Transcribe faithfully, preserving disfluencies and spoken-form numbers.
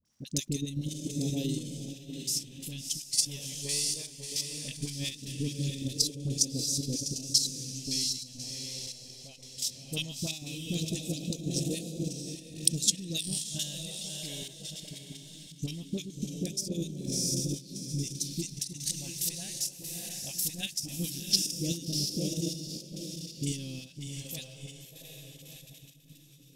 cette académie, pareil, c'est plein de trucs s'y arriver. Elle peut mettre de l'animation, elle peut se passer la classe, vraiment pas d'effort pour faire. Ensuite, nous avons un vraiment pas beaucoup de personnes, mais qui est très très mal Fenax. Alors Fenax, c'est moi je regarde dans mon code et, euh, et, et